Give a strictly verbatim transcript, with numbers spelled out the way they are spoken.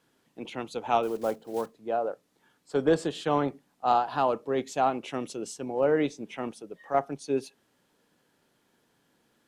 in terms of how they would like to work together. So this is showing uh, how it breaks out in terms of the similarities, in terms of the preferences.